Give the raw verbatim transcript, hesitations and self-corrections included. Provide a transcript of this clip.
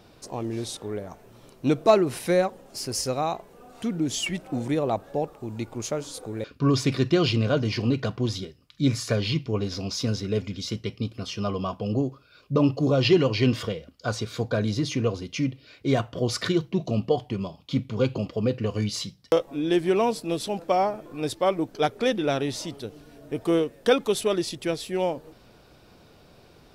En milieu scolaire. Ne pas le faire, ce sera tout de suite ouvrir la porte au décrochage scolaire. Pour le secrétaire général des Journées Kaposiennes, il s'agit pour les anciens élèves du lycée technique national Omar Bongo d'encourager leurs jeunes frères à se focaliser sur leurs études et à proscrire tout comportement qui pourrait compromettre leur réussite. Les violences ne sont pas, n'est-ce pas, la clé de la réussite. Et que, quelles que soient les situations